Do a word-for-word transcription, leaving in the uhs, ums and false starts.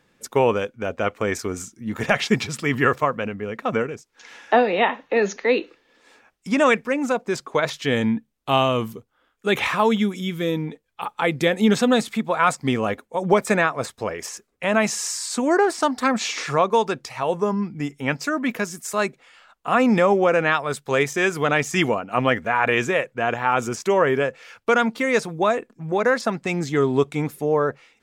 It's cool that, that that place was, you could actually just leave your apartment and be like, oh, there it is. Oh, yeah. It was great. You know, it brings up this question of like how you even identify, you know, sometimes people ask me like, what's an Atlas place? And I sort of sometimes struggle to tell them the answer because it's like, I know what an Atlas place is when I see one. I'm like, that is it. That has a story. To, but I'm curious, what what are some things you're looking for